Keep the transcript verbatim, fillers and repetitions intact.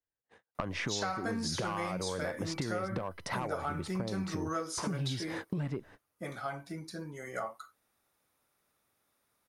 Unsure Chapin's if it was God or that mysterious dark tower he was praying to. Please let it... in Huntington, New York.